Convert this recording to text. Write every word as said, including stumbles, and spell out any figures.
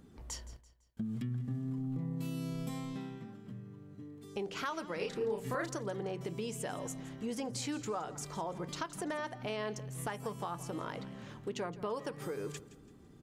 In Calibrate, we will first eliminate the B cells using two drugs called rituximab and cyclophosphamide, which are both approved